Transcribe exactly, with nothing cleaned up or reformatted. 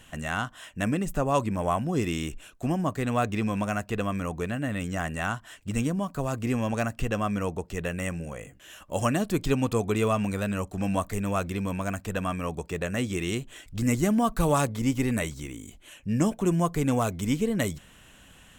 anya na minista wa ugima wa mwiri kuma mwaka-ini wa ngiri ĩmwe magana kenda ma mĩrongo ĩnana na inyanya nginyagia mwaka wa ngiri ĩmwe magana kenda ma mĩrongo kenda na ĩmwe. Oho nĩatuĩkire mũtongoria wa mũng'ethanĩro kuma mwaka-ini wa ngiri ĩmwe magana kenda ma mĩrongo kenda na igĩrĩ nginyagia mwaka wa ngiri igĩrĩ na igĩrĩ. No kũrĩ mwaka-ini wa ngiri igĩrĩ na igĩrĩ